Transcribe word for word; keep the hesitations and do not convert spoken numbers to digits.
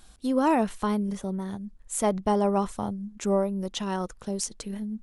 "You are a fine little man," said Bellerophon, drawing the child closer to him.